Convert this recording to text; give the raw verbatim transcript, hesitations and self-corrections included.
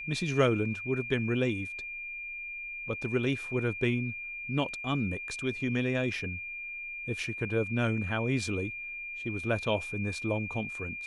Missus Rowland would have been relieved, but the relief would have been not unmixed with humiliation if she could have known how easily she was let off in this long conference.